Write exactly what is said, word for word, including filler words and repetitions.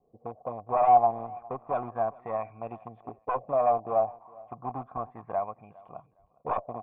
cestou vzdelávaní, špecializáciách, medicínskych technológiách či budúcnosti zdravotníctva.